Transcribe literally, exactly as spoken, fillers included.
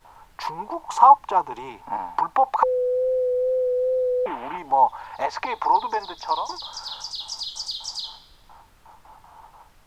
중국 사업자들이 음. 불법 우리 뭐 에스케이 브로드밴드처럼